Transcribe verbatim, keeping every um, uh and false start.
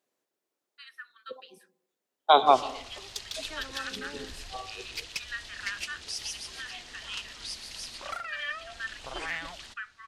en el segundo piso. Ajá. Y ya no vale nada. En la terraza tienes unas escaleras. Una